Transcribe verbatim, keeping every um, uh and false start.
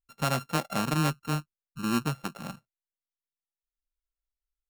tarafta aurrelatu bideko jokoa.